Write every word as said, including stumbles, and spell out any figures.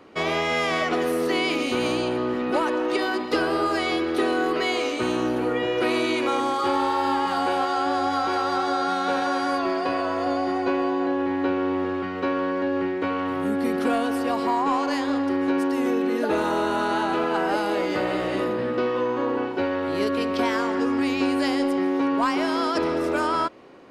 You can count the reasons why you're